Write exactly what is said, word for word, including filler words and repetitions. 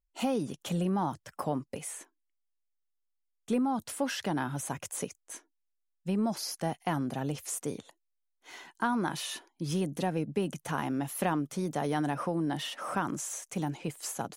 Hej klimatkompis! Klimatforskarna har sagt sitt. Vi måste ändra livsstil. Annars giddrar vi big time med framtida generationers chans till en hyfsad